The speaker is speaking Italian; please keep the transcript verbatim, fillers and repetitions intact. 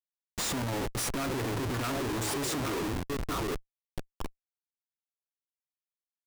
Sono state recuperate lo stesso giorno.